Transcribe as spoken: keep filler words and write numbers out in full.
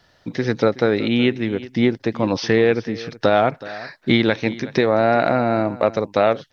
Realmente se trata de ir, divertirte, conocer, disfrutar y la gente te va a, a tratar